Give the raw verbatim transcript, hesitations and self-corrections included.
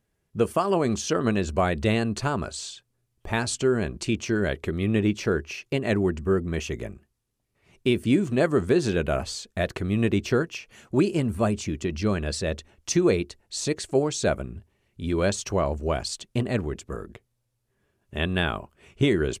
The following sermon is by Dan Thomas, pastor and teacher at Community Church in Edwardsburg, Michigan. If you've never visited us at Community Church, we invite you to join us at two eight six four seven U S twelve West in Edwardsburg. And now, here is